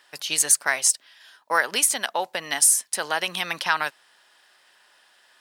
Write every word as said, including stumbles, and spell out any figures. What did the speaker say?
with Jesus Christ, or at least an openness to letting him encounter